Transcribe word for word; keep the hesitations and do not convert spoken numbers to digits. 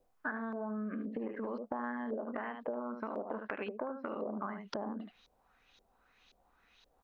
Um, si les gustan los gatos o otros perritos o no están.